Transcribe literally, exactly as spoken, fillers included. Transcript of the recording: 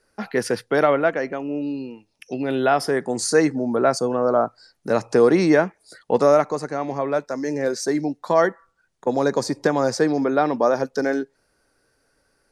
que se espera, ¿verdad?, que haya un, un enlace con SafeMoon, ¿verdad? Esa es una de, la, de las teorías. Otra de las cosas que vamos a hablar también es el SafeMoon Card, cómo el ecosistema de SafeMoon, ¿verdad?, nos va a dejar tener